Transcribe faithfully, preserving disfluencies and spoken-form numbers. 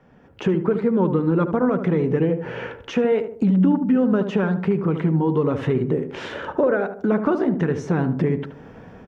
Cioè in qualche modo nella parola credere c'è il dubbio ma c'è anche in qualche modo la fede. Ora, la cosa interessante